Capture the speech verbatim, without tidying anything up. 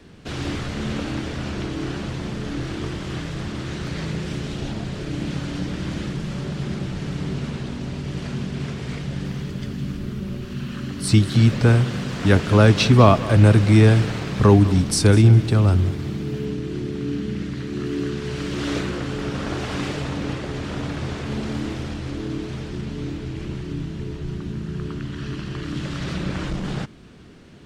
Cítíte, jak léčivá energie proudí celým tělem.